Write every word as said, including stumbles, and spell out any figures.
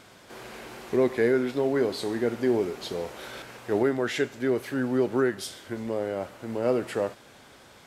But okay, there's no wheels, so we got to deal with it. So, got way more shit to deal with three-wheeled rigs in my uh, in my other truck.